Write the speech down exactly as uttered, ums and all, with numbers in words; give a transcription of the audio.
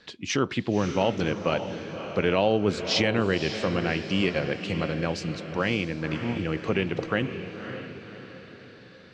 Sure, people were involved in it, but but it all was generated from an idea that came out of Nelson's brain, and then he, you know, he put it into print.